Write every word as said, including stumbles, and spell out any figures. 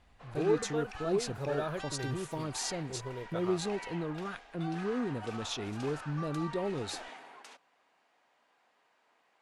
Failure to replace a bolt costing five cents may result in the rack and ruin of a machine worth many dollars.